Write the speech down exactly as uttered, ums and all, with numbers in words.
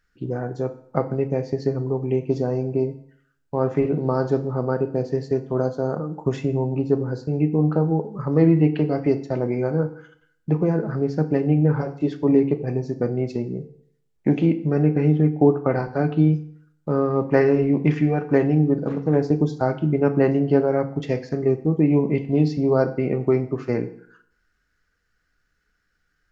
कि यार जब अपने पैसे से हम लोग लेके जाएंगे और फिर माँ जब हमारे पैसे से थोड़ा सा खुशी होंगी, जब हंसेंगी, तो उनका वो हमें भी देख के काफी अच्छा लगेगा ना। देखो यार, हमेशा प्लानिंग में हर चीज को लेके पहले से करनी चाहिए। क्योंकि मैंने कहीं तो एक कोट पढ़ा था कि plan if you are planning, मतलब ऐसे कुछ था कि बिना प्लानिंग के अगर आप कुछ एक्शन लेते हो तो you it means you are going to fail.